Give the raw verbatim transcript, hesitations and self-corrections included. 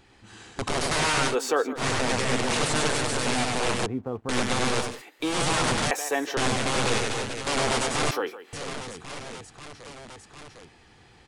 because a certain he felt free to even the best century in this country.